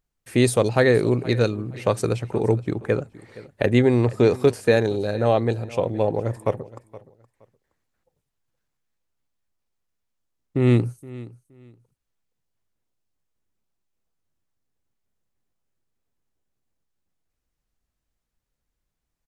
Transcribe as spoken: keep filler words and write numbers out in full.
فيس ولا حاجة يقول ايه ده الشخص ده شكله أوروبي وكده. يعني دي من خ- خطتي يعني اللي ناوي أعملها إن شاء الله لما أجي أتخرج. امم.